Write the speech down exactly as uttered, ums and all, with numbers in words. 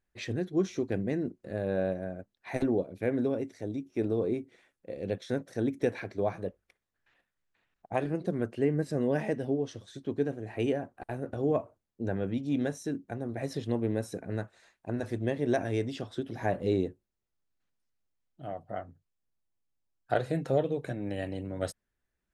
رياكشنات وشه كمان آه حلوه، فاهم اللي هو ايه، تخليك اللي هو ايه، آه، رياكشنات تخليك تضحك لوحدك. عارف انت لما تلاقي مثلا واحد هو شخصيته كده في الحقيقه، أنا- هو لما بيجي يمثل انا ما بحسش ان هو بيمثل، انا انا في دماغي لا هي دي شخصيته الحقيقيه. اه فاهم. عارف انت برضه كان يعني الممثل